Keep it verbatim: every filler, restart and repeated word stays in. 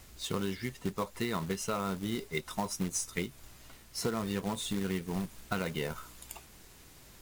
Sur les Juifs déportés en Bessarabie et Transnistrie, seuls environ survivront à la guerre.